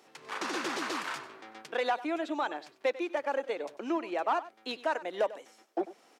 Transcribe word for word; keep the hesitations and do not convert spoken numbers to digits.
Relaciones humanas, Pepita Carretero, Nuria Abad y Carmen López.